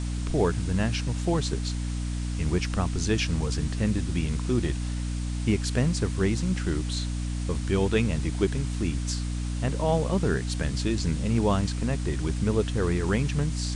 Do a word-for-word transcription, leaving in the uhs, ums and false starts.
port of the national forces, in which proposition was intended to be included the expense of raising troops, of building and equipping fleets, and all other expenses in any wise connected with military arrangements